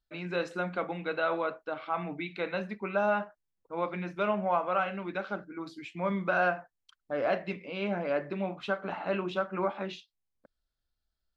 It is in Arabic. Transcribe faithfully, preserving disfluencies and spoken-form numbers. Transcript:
مين زي اسلام كابونجا دوت حمو بيكا، الناس دي كلها هو بالنسبه لهم هو عباره عن انه بيدخل فلوس، مش مهم بقى هيقدم ايه، هيقدمه بشكل حلو شكل وحش.